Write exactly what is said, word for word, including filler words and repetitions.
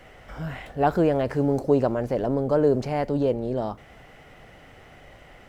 แล้วคือยังไงคือมึงคุยกับมันเสร็จแล้วมึงก็ลืมแช่ตู้เย็นงี้เหรอ